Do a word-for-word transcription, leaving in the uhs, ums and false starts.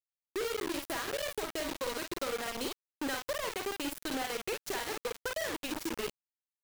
మీరు మీ ఫ్యామిలీ ఫోటోని పోగొట్టుకోవడాన్ని నవ్వులాటగా తీసుకున్నారంటే చాలా గొప్పగా అనిపించింది.